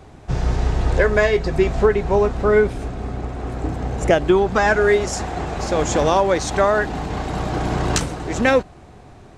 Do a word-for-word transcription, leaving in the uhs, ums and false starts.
They're made to be pretty bulletproof. It's got dual batteries, so she'll always start. There's no